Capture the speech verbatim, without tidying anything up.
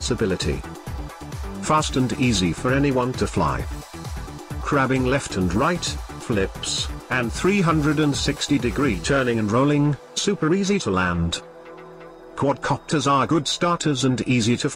Stability. Fast and easy for anyone to fly. Crabbing left and right, flips, and three hundred sixty degree turning and rolling, super easy to land. Quadcopters are good starters and easy to